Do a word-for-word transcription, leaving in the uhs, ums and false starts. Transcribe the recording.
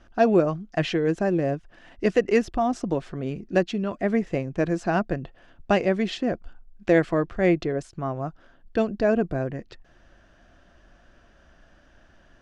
I will, as sure as I live, if it is possible for me, let you know everything that has happened, by every ship. Therefore pray, dearest mamma, don't doubt about it.